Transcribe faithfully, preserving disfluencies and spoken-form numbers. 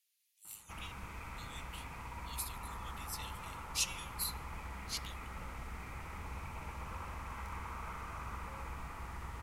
Aus der Comedy-Serie Cheers stammt.